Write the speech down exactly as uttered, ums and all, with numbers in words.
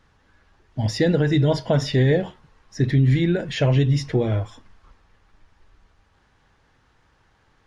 Ancienne résidence princière, c'est une ville chargée d'histoire.